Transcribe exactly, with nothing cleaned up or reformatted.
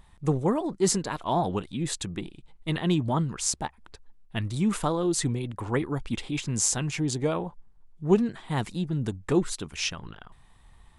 The world isn't at all what it used to be, in any one respect, and you fellows who made great reputations centuries ago wouldn't have even the ghost of a show now.